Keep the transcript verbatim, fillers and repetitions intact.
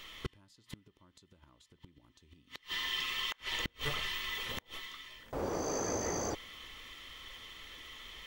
It passes through the parts of the house that we want to heat.